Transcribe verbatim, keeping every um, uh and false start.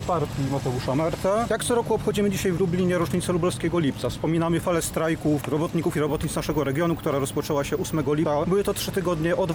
Partii Mateusza Merta. Jak co roku obchodzimy dzisiaj w Lublinie rocznicę lubelskiego lipca. Wspominamy falę strajków robotników i robotnic naszego regionu, która rozpoczęła się ósmego lipca. Były to trzy tygodnie od